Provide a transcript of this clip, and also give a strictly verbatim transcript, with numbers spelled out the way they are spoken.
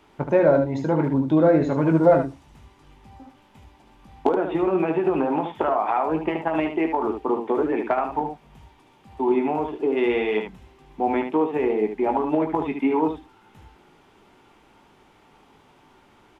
Cartera del Ministerio de Agricultura y Desarrollo Rural. Bueno, han sido unos meses donde hemos trabajado intensamente por los productores del campo. Tuvimos eh, momentos, eh, digamos, muy positivos.